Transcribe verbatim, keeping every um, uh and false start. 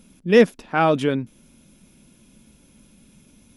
Lift, Haljan.